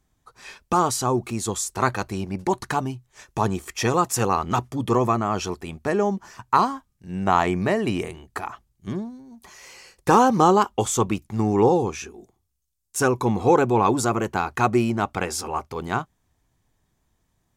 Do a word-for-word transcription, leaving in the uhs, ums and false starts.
Pásavky so strakatými bodkami, pani včela celá napudrovaná žltým peľom a najmä Lienka. Hmm, tá mala osobitnú lóžu. Celkom hore bola uzavretá kabína pre Zlatoňa,